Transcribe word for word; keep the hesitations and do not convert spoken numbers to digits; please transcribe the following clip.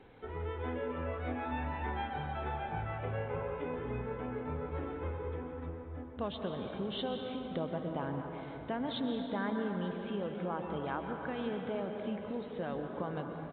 Poštovani slušaoci, dobar dan. Današnje izdanje emisije Od zlata jabuka je deo ciklusa u kome